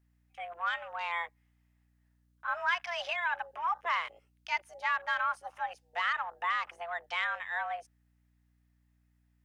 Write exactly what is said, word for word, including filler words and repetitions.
Okay, one where unlikely hero, the bullpen, gets the job done. Also, the Phillies battled back as they were down early.